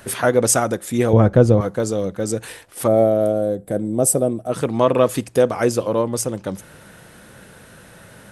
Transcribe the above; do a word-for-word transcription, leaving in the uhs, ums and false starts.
في حاجة بساعدك فيها، وهكذا وهكذا وهكذا. فكان مثلا آخر مرة في كتاب عايز أقراه مثلا كان